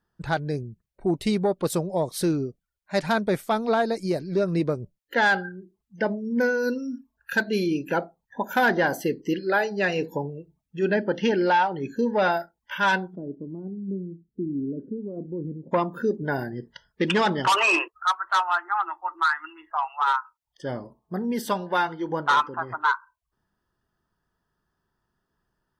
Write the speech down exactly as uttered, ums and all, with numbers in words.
ท่านหนึ่งผู้ที่บ่ประสงค์ออกสื่อให้ท่านไปฟังรายละเอียดเรื่องนี้เบิ่งการดำเนินคดีกับพ่อค้ายาเสพติดรายใหญ่ของอยู่ในประเทศลาวนี่คือว่าผ่านไปประมาณหนึ่งปีแล้วคือว่าบ่เห็นความคืบหน้านี่เป็นย้อนหยังตอนนี้ข้าพเจ้าว่าย้อนกฎหมายมันมีสองวางเจ้ามันมีสองวางอยู่บนตัวนี้